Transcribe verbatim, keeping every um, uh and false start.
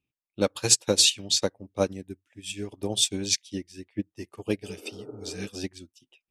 La prestation s'accompagne de plusieurs danseuses qui exécutent des chorégraphies aux airs exotiques.